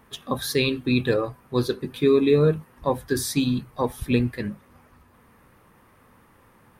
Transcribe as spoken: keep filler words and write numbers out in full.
The Church of Saint Peter was a peculiar of the See of Lincoln.